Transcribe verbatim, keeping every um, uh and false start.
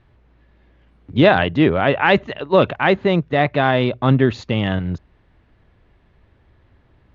Yeah, I do. I, I th- look, I think that guy understands